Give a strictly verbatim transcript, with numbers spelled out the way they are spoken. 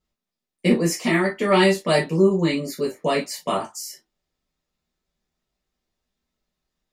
It was characterized by blue wings with white spots.